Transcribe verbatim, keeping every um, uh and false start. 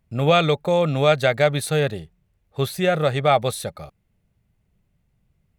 ନୂଆ ଲୋକ ଓ ନୂଆ ଜାଗା ବିଷୟରେ, ହୁସିଆର୍ ରହିବା ଆବଶ୍ୟକ ।